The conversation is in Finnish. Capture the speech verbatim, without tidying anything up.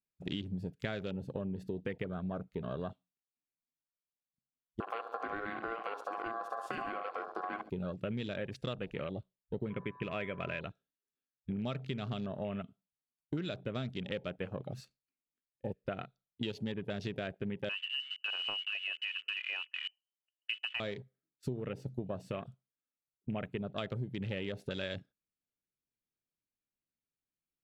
ihmiset käytännössä onnistuu tekemään markkinoilla. Ja millä eri strategioilla ja kuinka pitkillä aikaväleillä. Markkinahan on yllättävänkin epätehokas. Että jos mietitään sitä, että mitä tai suuressa kuvassa markkinat aika hyvin heijastelee